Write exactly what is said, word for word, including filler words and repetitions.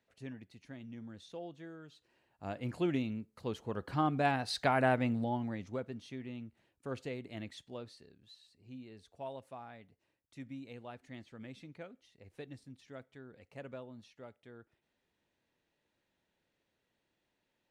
Opportunity to train numerous soldiers, uh, including close quarter combat, skydiving, long range weapon shooting, first aid, and explosives. He is qualified to be a life transformation coach, a fitness instructor, a kettlebell instructor.